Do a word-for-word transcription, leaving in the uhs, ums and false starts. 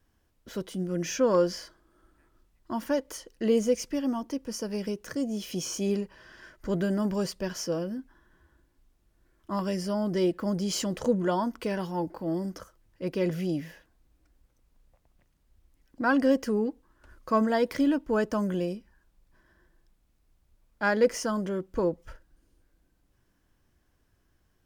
soit une bonne chose. En fait, les expérimenter peut s'avérer très difficile pour de nombreuses personnes en raison des conditions troublantes qu'elles rencontrent et qu'elles vivent. Malgré tout, comme l'a écrit le poète anglais Alexander Pope,